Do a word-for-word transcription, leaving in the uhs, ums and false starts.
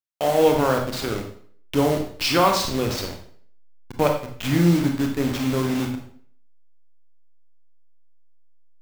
all of our episode. Don't just listen, but do the good things you know you need